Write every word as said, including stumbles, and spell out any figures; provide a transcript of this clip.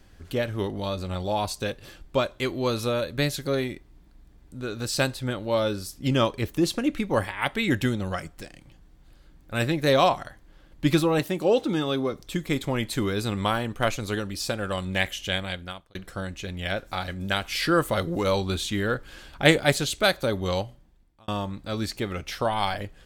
forget who it was, and I lost it. But it was uh, basically the the sentiment was, you know, if this many people are happy, you're doing the right thing, and I think they are. Because what I think ultimately what two K twenty-two is, and my impressions are going to be centered on next gen. I have not played current gen yet. I'm not sure if I will this year. I, I suspect I will, um, at least give it a try.